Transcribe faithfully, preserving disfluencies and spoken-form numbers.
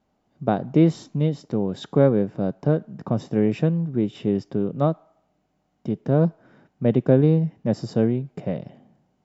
but this needs to square with a third consideration which is to not deter medically necessary care